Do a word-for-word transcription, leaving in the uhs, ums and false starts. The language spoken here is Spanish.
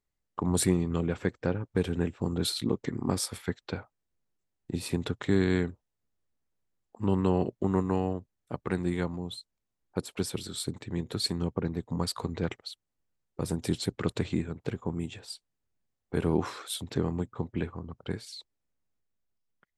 como si no le afectara, pero en el fondo eso es lo que más afecta. Y siento que uno no, uno no aprende, digamos, a expresar sus sentimientos, sino aprende cómo a esconderlos, a sentirse protegido, entre comillas. Pero uf, es un tema muy complejo, ¿no crees?